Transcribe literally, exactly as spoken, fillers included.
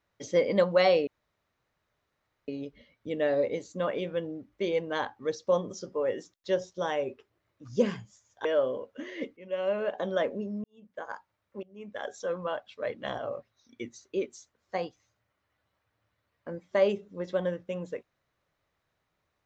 So in a way, you know, it's not even being that responsible. It's just like, yes, I will, you know, and like we need that. We need that so much right now. It's it's faith. And faith was one of the things that